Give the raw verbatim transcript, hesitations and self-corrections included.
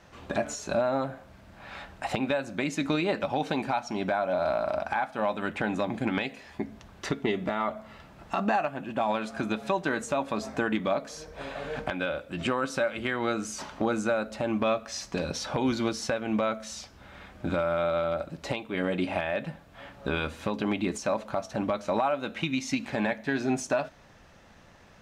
that's, uh, I think that's basically it. The whole thing cost me about, uh, after all the returns I'm gonna make, it took me about, about a hundred dollars, because the filter itself was thirty bucks, and the, the drawer set here was, was uh, ten bucks, this hose was seven bucks, the, the tank we already had, the filter media itself cost ten bucks, a lot of the P V C connectors and stuff.